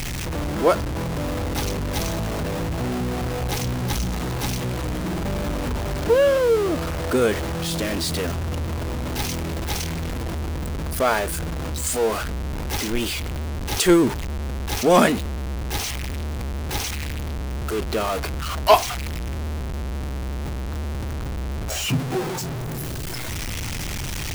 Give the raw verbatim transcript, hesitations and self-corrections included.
What? Woo! Good. Stand still. Five, four, three, two, one. Good dog. Oh!